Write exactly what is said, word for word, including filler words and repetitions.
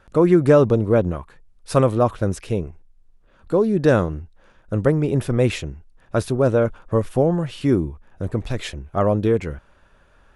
Go you Gelban Grednach, son of Lochlan's king. Go you down, and bring me information as to whether her former hue and complexion are on Deirdre.